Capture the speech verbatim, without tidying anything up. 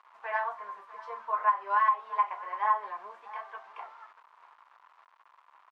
Esperamos que nos escuchen por Radio A I, la Catedral de la Música Tropical.